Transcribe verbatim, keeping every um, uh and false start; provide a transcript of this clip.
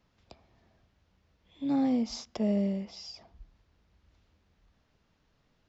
на стс